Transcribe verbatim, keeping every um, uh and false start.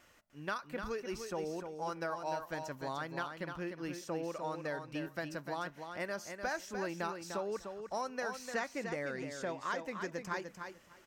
Not completely, not completely sold, sold on their on offensive their line, line, not completely, not completely sold, sold on their, on their defensive, defensive line, and especially, and especially not sold, sold on their, on their secondary. secondary. So, so I think that the Titans...